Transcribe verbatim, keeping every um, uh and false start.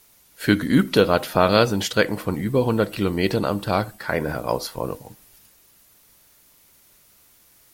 Für geübte Radfahrer sind Strecken von über hundert Kilometern am Tag keine Herausforderung.